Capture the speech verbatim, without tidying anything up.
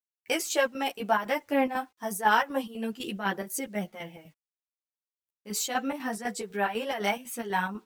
इस शब्द में इबादत करना हजार महीनों की इबादत से बेहतर है। इस शब्द में हज़रत जिब्राईल अलैहिस्सलाम